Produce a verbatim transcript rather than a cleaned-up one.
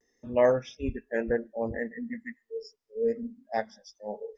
largely dependent on an individual's ability to access knowledge.